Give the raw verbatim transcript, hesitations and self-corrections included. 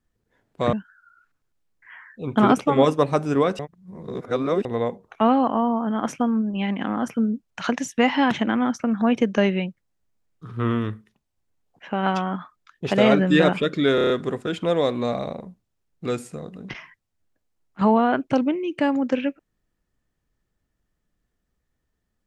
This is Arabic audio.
فانت انا لسه اصلا مواظبة لحد دلوقتي غلاوي ولا لا؟ اه اه انا اصلا يعني انا اصلا دخلت سباحة عشان انا اصلا هوايتي الدايفنج. مم. ف فلازم اشتغلتيها بقى. بشكل بروفيشنال ولا لسه ولا ايه؟ هو طالبيني كمدربة.